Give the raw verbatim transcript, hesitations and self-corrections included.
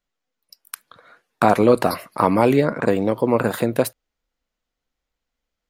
Carlota Amalia reinó como regente hasta